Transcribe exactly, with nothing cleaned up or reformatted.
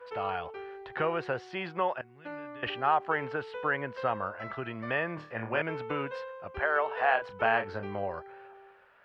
style. Tecovas has seasonal and limited edition offerings this spring and summer, including men's and women's boots, apparel, hats, bags, and more.